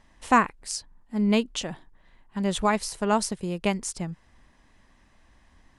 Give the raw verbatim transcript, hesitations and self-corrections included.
facts and nature, and his wife's philosophy against him.